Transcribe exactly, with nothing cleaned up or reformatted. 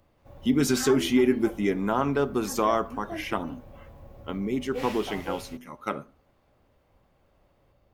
He was associated with the Ananda Bazar Prakashana, a major publishing house in Calcutta.